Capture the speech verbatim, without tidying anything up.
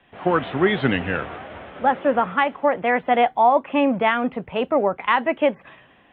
Court's reasoning here. Lester, the high court there said it all came down to paperwork. Advocates